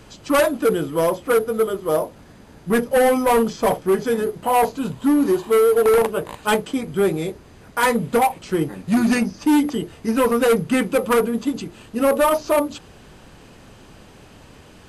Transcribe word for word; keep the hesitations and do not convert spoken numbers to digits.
strengthen as well, strengthen them as well, with all long suffering. So pastors do this for all long and keep doing it. And doctrine, using teaching. He's also saying give the brethren teaching. You know, there are some